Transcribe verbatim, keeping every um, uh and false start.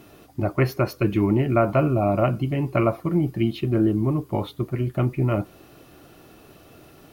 Da questa stagione la Dallara diventa la fornitrice delle monoposto per il campionato.